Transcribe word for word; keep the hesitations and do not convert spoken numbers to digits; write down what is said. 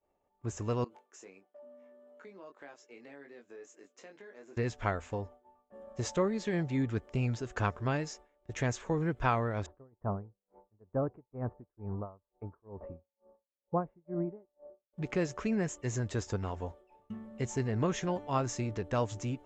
with the little scene. Greenwald crafts a narrative that is as tender as it is powerful. The stories are imbued with themes of compromise, the transformative power of storytelling, and the delicate dance between love and cruelty. Why should you read it? Because Cleanness isn't just a novel. It's an emotional odyssey that delves deep